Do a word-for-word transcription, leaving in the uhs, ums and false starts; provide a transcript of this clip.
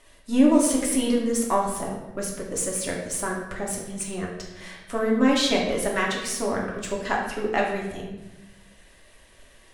You will succeed in this also, whispered the sister of the sun, pressing his hand, for in my ship is a magic sword which will cut through everything.